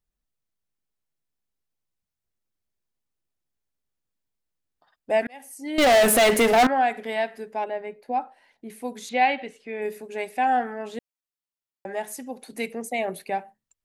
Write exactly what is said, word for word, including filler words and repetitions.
Bah, merci, euh, ça a été vraiment agréable de parler avec toi. Il faut que j'y aille parce que il faut que j'aille faire à manger. Merci pour tous tes conseils en tout cas.